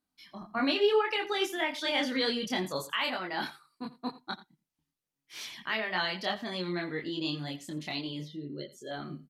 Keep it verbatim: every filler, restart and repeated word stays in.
Or maybe you work at a place that actually has real utensils. I don't know. I don't know. I definitely remember eating like some Chinese food with some